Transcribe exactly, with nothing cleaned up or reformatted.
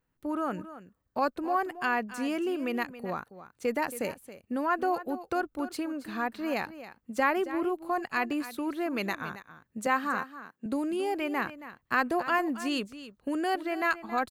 ᱯᱩᱨᱚᱱ ᱚᱛᱢᱚᱱ ᱟᱨ ᱡᱤᱭᱟᱹᱞᱤ ᱢᱮᱱᱟᱜ ᱠᱚᱣᱟ ᱪᱮᱫᱟᱜ ᱥᱮ ᱱᱚᱣᱟ ᱫᱚ ᱩᱛᱛᱚᱨ ᱯᱩᱪᱷᱤᱢ ᱜᱷᱟᱴ ᱨᱮᱭᱟᱜ ᱡᱟᱹᱲᱤᱵᱩᱨᱩ ᱠᱷᱚᱱ ᱟᱹᱰᱤ ᱥᱩᱨ ᱨᱮ ᱢᱮᱱᱟᱜᱼᱟ, ᱡᱟᱦᱟᱸ ᱫᱩᱱᱤᱭᱟᱹ ᱨᱮᱱᱟᱜ ᱟᱫᱚᱜᱼᱟᱱ ᱡᱤᱵᱽ ᱦᱩᱱᱟᱹᱨ ᱨᱮᱱᱟᱜ ᱦᱚᱴᱥᱯᱚᱴ ᱾